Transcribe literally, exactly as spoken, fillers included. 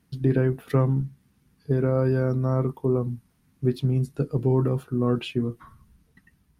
is derived from Erayanarkolam, which means the abode of Lord Shiva.